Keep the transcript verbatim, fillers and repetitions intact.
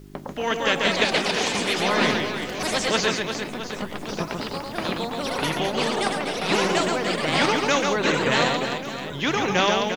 Fourth that these guys should be worried. Listen, listen, listen, listen. People? You don't know where they've been. You don't know.